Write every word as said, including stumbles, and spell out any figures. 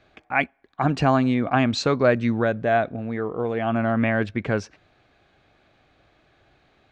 I, I'm telling you, I am so glad you read that when we were early on in our marriage, because